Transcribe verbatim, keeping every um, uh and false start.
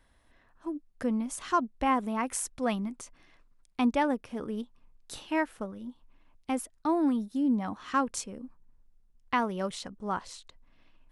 Oh, goodness, how badly I explain it, and delicately, carefully, as only you know how to." Alyosha blushed.